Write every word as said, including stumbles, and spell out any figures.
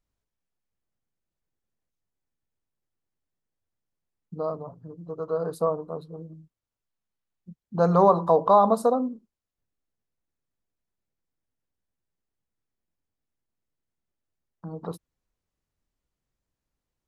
لا لا، ده ده, ده إثارة ده أصلاً. ده اللي هو القوقعة مثلا.